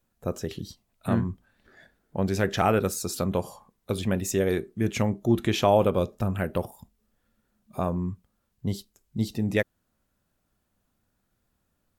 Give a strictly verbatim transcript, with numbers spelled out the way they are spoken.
tatsächlich. Mhm. Um, und ist halt schade, dass das dann doch, also ich meine, die Serie wird schon gut geschaut, aber dann halt doch um, nicht, nicht in der